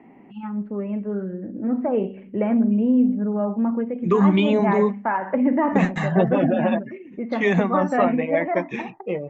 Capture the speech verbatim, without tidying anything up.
Tô indo, não sei, lendo um livro, alguma coisa que vai agregar Dormindo, de fato. Exatamente, eu tô dormindo. Isso é muito tirando a importante. soneca. É.